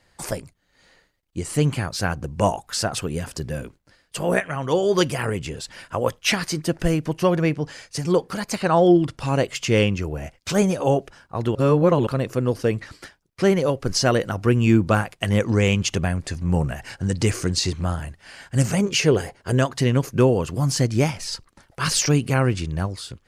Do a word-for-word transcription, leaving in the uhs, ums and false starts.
nothing. You think outside the box, that's what you have to do. So I went round all the garages. I was chatting to people, talking to people, saying, look, could I take an old part exchange away? Clean it up, I'll do a word, I'll look on it for nothing. Clean it up and sell it, and I'll bring you back an arranged amount of money, and the difference is mine. And eventually, I knocked in enough doors. One said yes. Bath Street Garage in Nelson.